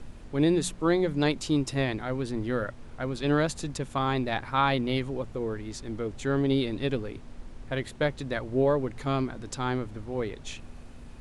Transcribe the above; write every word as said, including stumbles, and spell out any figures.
When in the spring of nineteen ten I was in Europe, I was interested to find that high naval authorities in both Germany and Italy had expected that war would come at the time of the voyage.